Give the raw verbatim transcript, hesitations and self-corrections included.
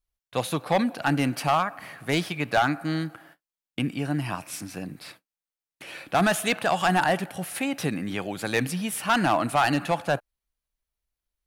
Doch so kommt an den Tag, welche Gedanken in ihren Herzen sind. Damals lebte auch eine alte Prophetin in Jerusalem. Sie hieß Hannah und war eine Tochter